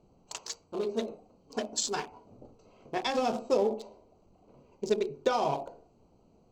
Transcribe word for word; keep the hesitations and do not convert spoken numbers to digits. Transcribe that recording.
And we click, click the snap. Now, as I thought, it's a bit dark